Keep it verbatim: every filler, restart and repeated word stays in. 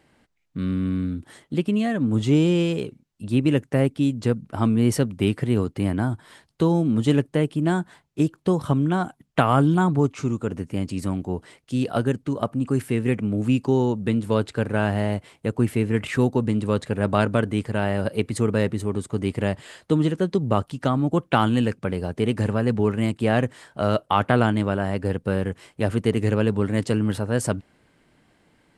हम्म। लेकिन यार मुझे ये भी लगता है कि जब हम ये सब देख रहे होते हैं ना, तो मुझे लगता है कि ना, एक तो हम ना टालना बहुत शुरू कर देते हैं चीज़ों को। कि अगर तू अपनी कोई फेवरेट मूवी को बिंज वॉच कर रहा है, या कोई फेवरेट शो को बिंज वॉच कर रहा है, बार बार देख रहा है, एपिसोड बाय एपिसोड उसको देख रहा है, तो मुझे लगता है तू बाकी कामों को टालने लग पड़ेगा। तेरे घर वाले बोल रहे हैं कि यार अ, आटा लाने वाला है घर पर, या फिर तेरे घर वाले बोल रहे हैं चल मेरे साथ है सब